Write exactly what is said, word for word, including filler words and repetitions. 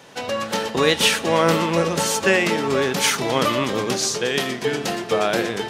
Which one will stay? Which one will say goodbye?